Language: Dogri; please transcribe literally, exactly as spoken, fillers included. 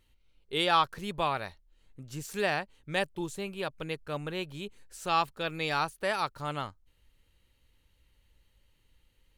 एह् आखरी बार ऐ जिसलै में तुसें गी अपने कमरे गी साफ करने आस्तै आखा ना आं।